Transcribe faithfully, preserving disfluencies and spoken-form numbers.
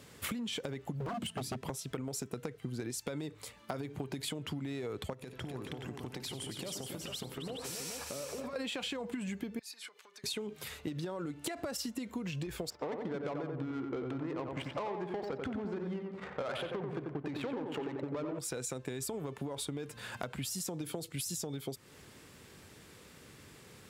flinch avec coup de boule, puisque c'est principalement cette attaque que vous allez spammer avec protection tous les euh, trois quatre tours, le temps que la protection se casse en fait tout simplement. Euh, on va aller chercher en plus du P P C sur protection, et eh bien le capacité coach défense un qui va permettre de euh, donner un plus un en défense à tous vos alliés euh, à chaque fois que vous faites protection. Donc sur les combats longs c'est assez intéressant, on va pouvoir se mettre à plus six en défense, plus six en défense.